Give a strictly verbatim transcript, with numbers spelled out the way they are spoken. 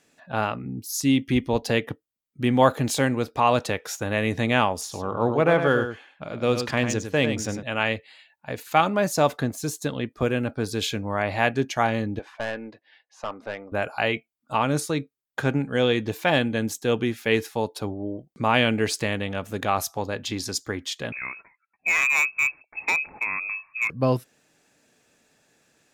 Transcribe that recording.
um, see people take be more concerned with politics than anything else, or, or whatever, uh, those, those kinds, kinds of things. things. And, and I, I found myself consistently put in a position where I had to try and defend something that I honestly couldn't really defend and still be faithful to my understanding of the gospel that Jesus preached in. Both